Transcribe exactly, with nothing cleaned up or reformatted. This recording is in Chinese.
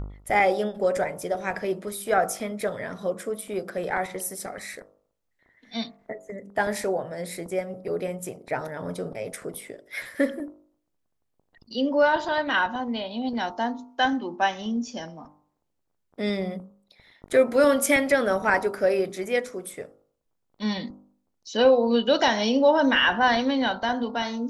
在英国转机的话，可以不需要签证，然后出去可以二十四小时。嗯，但是当时我们时间有点紧张，然后就没出去。英国要稍微麻烦点，因为你要单单独办英签嘛。嗯，就是不用签证的话，就可以直接出去。嗯，所以我就感觉英国会麻烦，因为你要单独办英签。